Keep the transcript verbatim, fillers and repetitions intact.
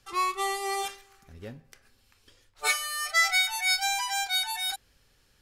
And again.